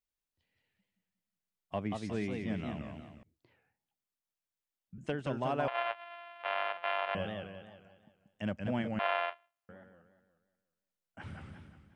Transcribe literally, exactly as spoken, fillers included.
Obviously, Obviously you, know, you know, there's, there's a lot, a lot of and a, and a point, point where